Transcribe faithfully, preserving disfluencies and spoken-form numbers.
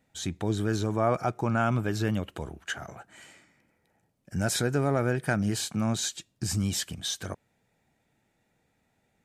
si pozväzoval, ako nám väzeň odporúčal. Nasledovala veľká miestnosť s nízkym stropom.